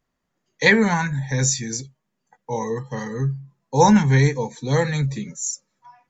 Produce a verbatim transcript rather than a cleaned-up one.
Everyone has his or her own way of learning things.